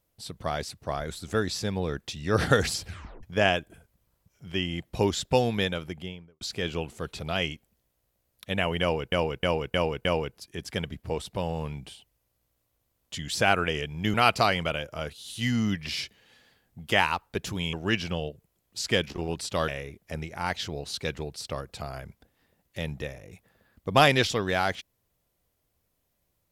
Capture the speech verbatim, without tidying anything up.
surprise, surprise, was very similar to yours, that the postponement of the game that was scheduled for tonight, and now we know it, know it, know it, know it, know it, it's going to be postponed to Saturday at noon. We're not talking about a, a huge gap between original scheduled start day and the actual scheduled start time and day. But my initial reaction